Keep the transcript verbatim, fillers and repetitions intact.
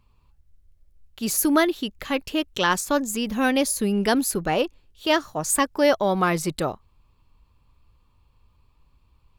কিছুমান শিক্ষাৰ্থীয়ে ক্লাছত যি ধৰণে চুইং গাম চোবায় সেয়া সঁচাকৈয়ে অমাৰ্জিত।